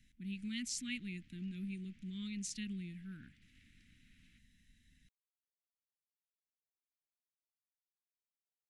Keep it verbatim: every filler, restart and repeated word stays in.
but he glanced slightly at them, though he looked long and steadily at her.